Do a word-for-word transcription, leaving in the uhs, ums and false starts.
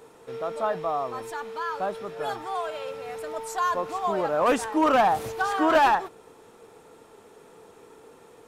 Tacaj balu. Tacaj balu. Kaç potem? Próbuję ich, jestem od szat. Skórę. Oj, skórę! Skórę!